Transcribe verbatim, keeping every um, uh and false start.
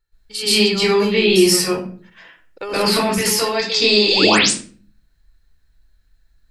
de, de ouvir isso. Eu sou uma pessoa que